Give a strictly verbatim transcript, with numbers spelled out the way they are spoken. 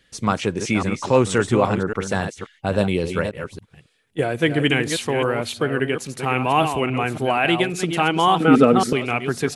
much of the season, closer to one hundred percent uh, than he is right now. Yeah, I think it'd be nice for uh, Springer to get some time off. Wouldn't mind Vladdy getting some time off. He's obviously not participating